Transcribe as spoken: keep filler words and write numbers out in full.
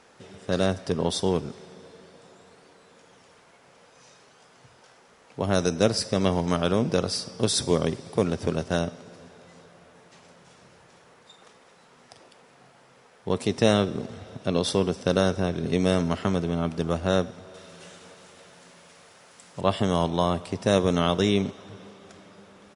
ثلاثة الأصول. وهذا الدرس كما هو معلوم درس أسبوعي كل ثلاثاء. وكتاب الأصول الثلاثة للإمام محمد بن عبد الوهاب رحمه الله كتاب عظيم